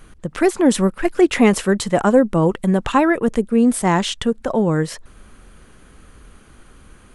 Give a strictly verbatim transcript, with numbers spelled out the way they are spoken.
The prisoners were quickly transferred to the other boat, and the pirate with the green sash took the oars.